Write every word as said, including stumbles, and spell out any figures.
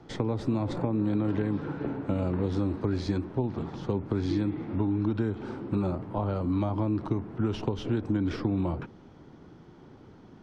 Саласын ашқан, мен ойлаймын, біздің президент болды. Сол президент бүгінгі де маған көп үлес қосып еді мені шуыма.